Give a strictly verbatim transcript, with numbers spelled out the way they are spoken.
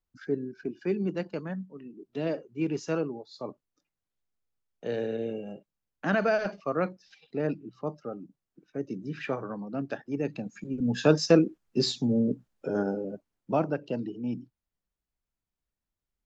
في ال- في الفيلم ده كمان، وال- ده دي رسالة اللي وصلها. آه، انا بقى اتفرجت في خلال الفترة اللي فاتت دي في شهر رمضان تحديدا، كان في مسلسل اسمه آه، بردك كان لهنيدي،